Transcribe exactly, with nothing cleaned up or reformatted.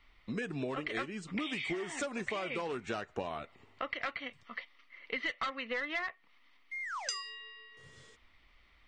Mid-morning okay, eighties okay, movie quiz seventy-five dollars okay. jackpot. Okay, okay, okay. Is it, are we there yet?